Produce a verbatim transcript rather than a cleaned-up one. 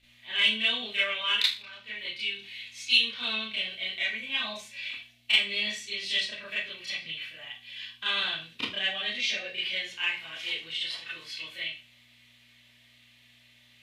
And I know there are a lot of people out there that do steampunk and, and everything else, and this is just the perfect little technique for that. Um, but I wanted to show it because I thought it was just the coolest little thing.